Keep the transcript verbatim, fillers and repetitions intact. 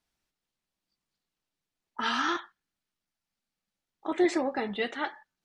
啊？哦，但是我感觉他